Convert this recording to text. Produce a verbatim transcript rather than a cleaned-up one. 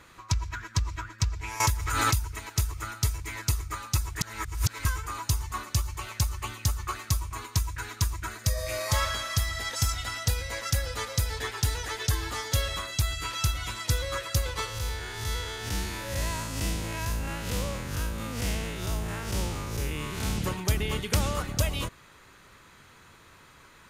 From where did you go? Where did